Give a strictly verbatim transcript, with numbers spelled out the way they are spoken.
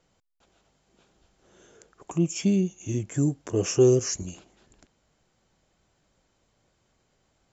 включи ютуб про шершней